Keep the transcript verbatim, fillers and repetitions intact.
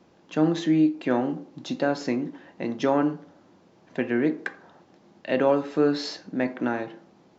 Cheong Siew Keong Jita Singh and John Frederick Adolphus Mcnair